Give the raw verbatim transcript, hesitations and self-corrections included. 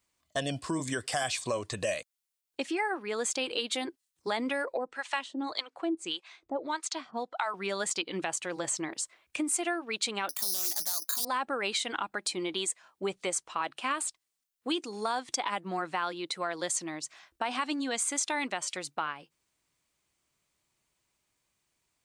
and improve your cash flow today. If you're a real estate agent, lender, or professional in Quincy that wants to help our real estate investor listeners, consider reaching out to learn about collaboration opportunities with this podcast. We'd love to add more value to our listeners by having you assist our investors buy,